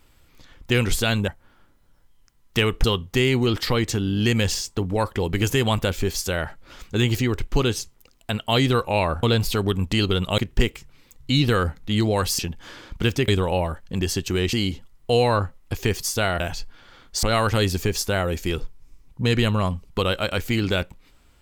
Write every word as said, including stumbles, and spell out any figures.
They understand that. They would, so they will try to limit the workload because they want that fifth star. I think if you were to put it an either or, Leinster wouldn't deal with it. I could pick either the U R C, but if they either or in this situation, or a fifth star, that prioritise the fifth star. I feel, maybe I'm wrong, but I, I feel that